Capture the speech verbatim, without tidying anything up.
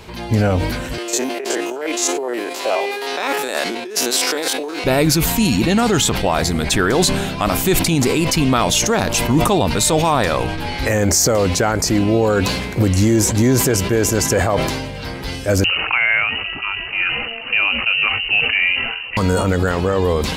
you know. It's a great story to tell. Back then, business transported bags of feed and other supplies and materials on a fifteen to eighteen mile stretch through Columbus, Ohio. And so John T. Ward would use, use this business to help as a on the Underground Railroad.